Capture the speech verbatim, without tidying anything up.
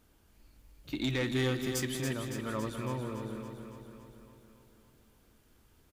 Il a déjà été exceptionnel, hein, mais malheureusement... Euh...